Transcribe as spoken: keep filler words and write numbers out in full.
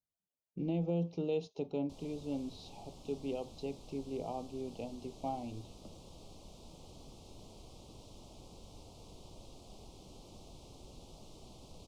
Nevertheless, the conclusions have to be objectively argued and defined.